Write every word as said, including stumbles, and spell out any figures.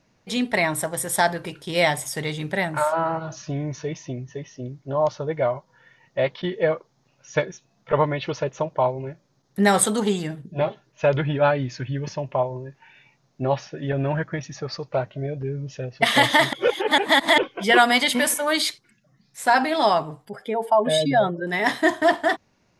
De imprensa, você sabe o que que é assessoria de imprensa? Ah, sim, sei sim, sei sim. Nossa, legal. É que eu, cê- provavelmente você é de São Paulo, né? Não, eu sou do Rio. Não? Você é do Rio. Ah, isso, Rio ou São Paulo, né? Nossa, e eu não reconheci seu sotaque. Meu Deus do céu, eu sou péssimo. Geralmente as pessoas sabem logo, porque eu falo É, não. chiando, né?